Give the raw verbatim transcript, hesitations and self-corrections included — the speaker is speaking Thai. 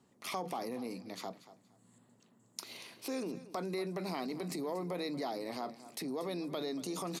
เข้าไปนั่นเองนะครับซึ่งประเด็นปัญหานี้เป็นถือว่าเป็นประเด็นใหญ่นะครับถือว่าเป็นประเด็นที่ค่อน